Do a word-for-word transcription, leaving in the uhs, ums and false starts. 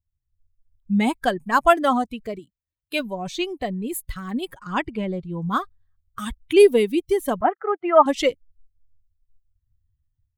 મેં કલ્પના પણ નહોતી કરી કે વોશિંગ્ટનની સ્થાનિક આર્ટ ગેલેરીઓમાં આટલી વૈવિધ્યસભર કૃતિઓ હશે.